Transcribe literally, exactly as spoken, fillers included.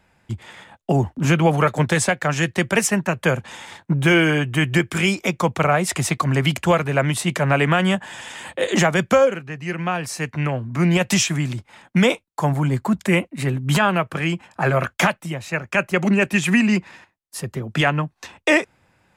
Oh, je dois vous raconter ça quand j'étais présentateur de, de, de prix Eco-Preis, que c'est comme les victoires de la musique en Allemagne. J'avais peur de dire mal ce nom, Buniatishvili. Mais quand vous l'écoutez, j'ai bien appris. Alors Katia, chère Katia Buniatishvili, c'était au piano. Et